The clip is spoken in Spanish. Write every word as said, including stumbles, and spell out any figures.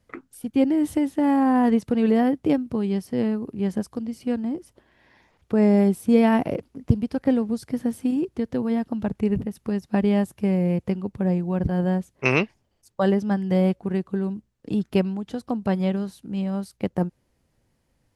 Si tienes esa disponibilidad de tiempo y, ese, y esas condiciones, pues sí, a- eh, te invito a que lo busques así. Yo te voy a compartir después varias que tengo por ahí guardadas, Ujú. las cuales mandé currículum y que muchos compañeros míos que también